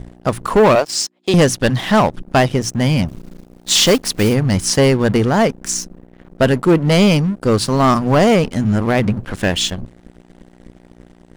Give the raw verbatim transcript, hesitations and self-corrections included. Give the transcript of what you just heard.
Of course, he has been helped by his name. Shakespeare may say what he likes, but a good name goes a long way in the writing profession.